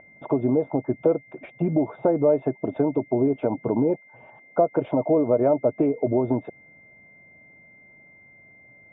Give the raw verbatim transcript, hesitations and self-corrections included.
skozi mestno četrt Štibuh vsaj dvajset procentov povečan promet, kakršnakoli varianta te obvoznice.